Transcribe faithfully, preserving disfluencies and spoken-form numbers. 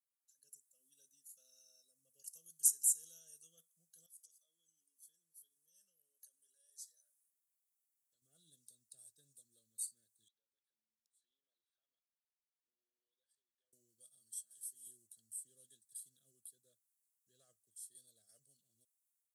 الحاجات الطويلة دي، فلما برتبط بسلسلة يا دوبك ممكن اخطف اول فيلم فيلمين وما كملهاش يعني. يا معلم ده انت هتندم لو ما سمعتش ده ده كان في ملحمة وداخل جو بقى مش عارف ايه، وكان في راجل تخين قوي كده بيلعب كوتشينة لعبهم.